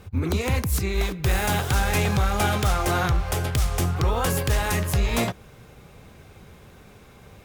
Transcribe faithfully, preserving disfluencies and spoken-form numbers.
Мне тебя, ай, мало-мало, просто